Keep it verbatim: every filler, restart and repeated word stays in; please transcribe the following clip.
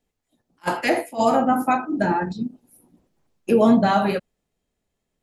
Até fora da faculdade, eu andava,